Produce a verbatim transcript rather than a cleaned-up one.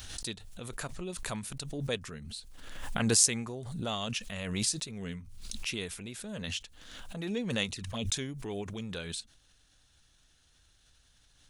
consisted of a couple of comfortable bedrooms, and a single, large, airy sitting room, cheerfully furnished, and illuminated by two broad windows.